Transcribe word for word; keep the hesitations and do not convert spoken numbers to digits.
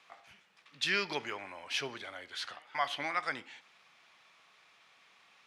じゅうごびょうの勝負じゃないですか。まあその中に